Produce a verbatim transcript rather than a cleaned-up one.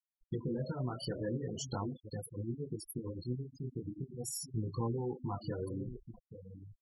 Nicoletta Machiavelli entstammt der Familie des Florentiner Politikers Niccolò Machiavelli.